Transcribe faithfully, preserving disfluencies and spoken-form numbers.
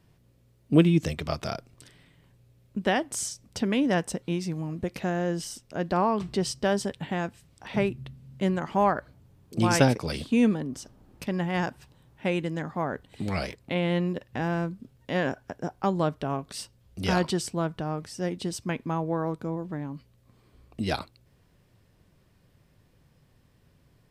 What do you think about that? That's, to me, that's an easy one because a dog just doesn't have hate in their heart. Like exactly. Humans can have hate in their heart. Right. And, uh, and I love dogs. Yeah. I just love dogs. They just make my world go around. Yeah.